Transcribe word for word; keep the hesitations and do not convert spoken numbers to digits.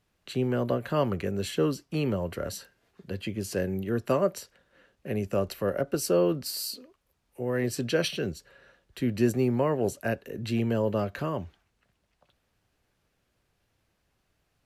gmail dot com. Again, the show's email address that you can send your thoughts, any thoughts for our episodes, or any suggestions to Disney Marvels at gmail dot com.